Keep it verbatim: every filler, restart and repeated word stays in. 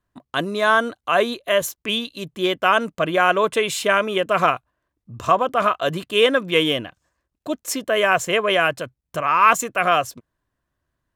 अन्यान् I S P इत्येतान् पर्यालोचयिष्यामि यतः भवतः अधिकेन व्ययेन, कुत्सितया सेवया च त्रासितः अस्मि।